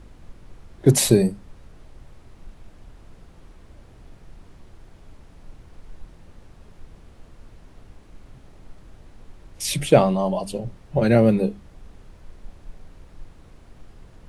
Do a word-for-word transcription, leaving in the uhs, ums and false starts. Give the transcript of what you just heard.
그치. 쉽지 않아, 맞아. 왜냐면은,